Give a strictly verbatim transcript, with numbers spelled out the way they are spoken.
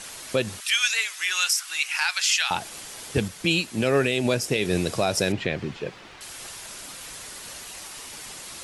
but do they realistically have a shot to beat Notre Dame West Haven in the Class M championship?